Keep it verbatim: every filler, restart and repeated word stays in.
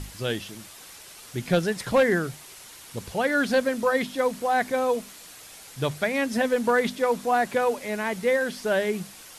because it's clear the players have embraced Joe Flacco, the fans have embraced Joe Flacco, and I dare say